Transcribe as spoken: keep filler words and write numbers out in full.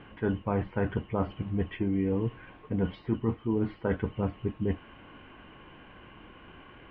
constructed by cytoplasmic material and of superfluous cytoplasmic material.